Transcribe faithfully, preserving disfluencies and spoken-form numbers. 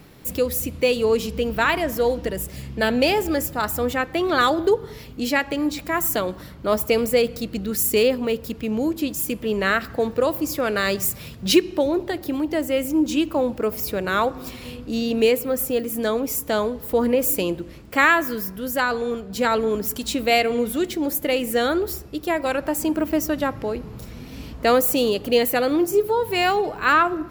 que eu citei hoje, tem várias outras na mesma situação, já tem laudo e já tem indicação. Nós temos a equipe do SER, uma equipe multidisciplinar com profissionais de ponta que muitas vezes indicam um profissional e mesmo assim eles não estão fornecendo. Casos dos alunos, de alunos que tiveram nos últimos três anos e que agora está sem professor de apoio. Então, assim, a criança ela não desenvolveu algo